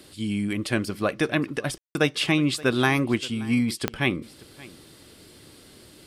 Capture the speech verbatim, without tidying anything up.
you in terms of like, do, I mean, do they change the language you use to paint?